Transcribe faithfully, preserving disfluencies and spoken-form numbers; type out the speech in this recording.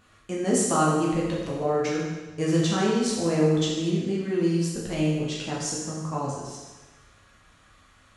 In this bottle he picked up the larger, is a Chinese oil which immediately relieves the pain which capsicum causes.